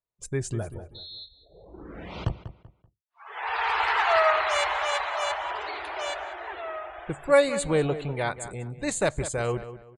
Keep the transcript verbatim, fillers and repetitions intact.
It's this level. The phrase we're looking at in this episode